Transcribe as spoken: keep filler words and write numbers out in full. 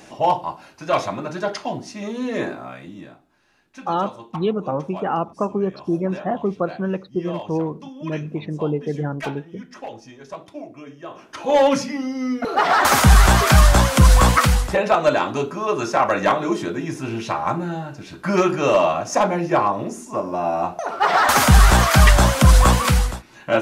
哇，这叫什么呢？这叫創新。哎呀，आप ये बताओ कि क्या आपका कोई एक्सपीरियंस है, कोई पर्सनल एक्सपीरियंस हो मेडिटेशन को लेकर, ध्यान को लेकर? 创新，像兔哥一样创新。天上的两个鸽子，下边杨流血的意思是啥呢？就是哥哥下面痒死了。